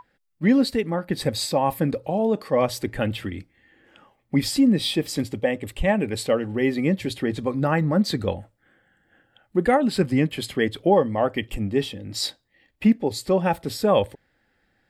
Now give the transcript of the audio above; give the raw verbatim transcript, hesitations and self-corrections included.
Real estate markets have softened all across the country. We've seen this shift since the Bank of Canada started raising interest rates about nine months ago. Regardless of the interest rates or market conditions, people still have to sell.